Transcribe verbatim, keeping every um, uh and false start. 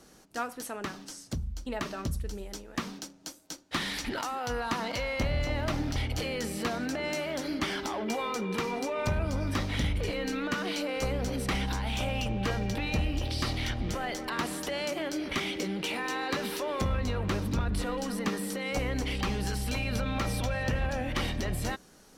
Dance with someone else. He never danced with me anyway. And all I am is a man. I want the world in my hands. I hate the beach, but I stand in California with my toes in the sand. Use the sleeves of my sweater. That's how